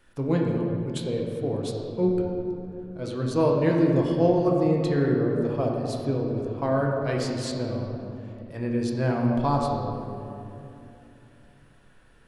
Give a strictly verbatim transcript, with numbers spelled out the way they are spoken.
The window, which they had forced open. As a result, nearly the whole of the interior of the hut is filled with hard, icy snow, and it is now impossible